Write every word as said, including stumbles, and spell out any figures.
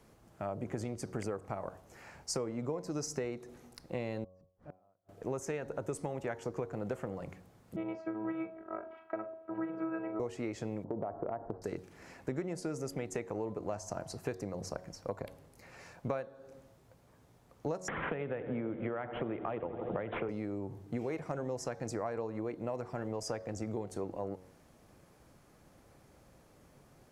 uh, because you need to preserve power. So you go into the state, and uh, let's say at, at this moment you actually click on a different link. You need to re, uh, kind of redo the negotiation, go back to active state. The good news is this may take a little bit less time, so fifty milliseconds. Okay, but let's say that you, you're actually idle, right? So you, you wait one hundred milliseconds, you're idle, you wait another one hundred milliseconds, you go into a